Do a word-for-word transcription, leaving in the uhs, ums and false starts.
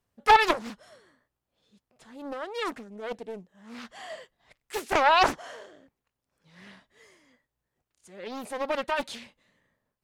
ダメだ。一体何を考えてるんだ。くそー。全員その場で待機。